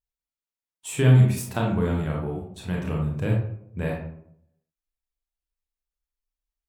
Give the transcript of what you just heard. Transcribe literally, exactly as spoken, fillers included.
취향이 비슷한 모양이라고 전해 들었는데, 네.